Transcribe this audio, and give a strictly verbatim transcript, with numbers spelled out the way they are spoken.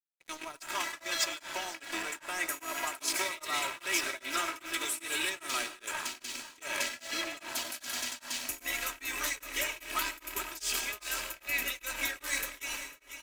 Nigga watch confidential inform to do their thing and run about the struggle all day. That ain't none of them niggas get a living like that. Yeah. Nigga be real, yeah. Right with the shooter. Nigga get real.